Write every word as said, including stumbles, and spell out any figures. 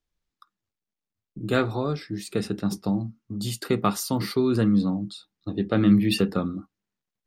Gavroche, jusqu'à cet instant, distrait par cent choses amusantes, n'avait pas même vu cet homme.